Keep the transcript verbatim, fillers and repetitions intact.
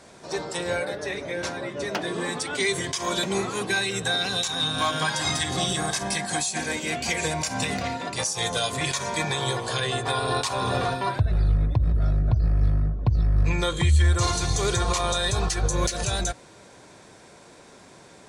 ਜਿੱਥੇ ਅੜ ਚ ਗਰਾਰੀ ਜਿੰਦ ਵਿੱਚ ਕਿਹਦੀ ਬੋਲ ਨੂੰ ਉਗਾਈਦਾ ਬਾਬਾ ਜਿੱਥੇ ਵੀ ਰੱਖੇ ਖੁਸ਼ ਰਹੀਏ ਖੇੜੇ ਮੱਥੇ ਕਿਸੇ ਦਾ ਵੀ ਹੱਕ ਨਹੀਂ ਖਾਈਦਾ ਨਵੀਂ ਫਿਰੋਜ਼ਪੁਰ ਵਾਲਾ ਅੰਜ ਬੋਲਦਾ ਨਾ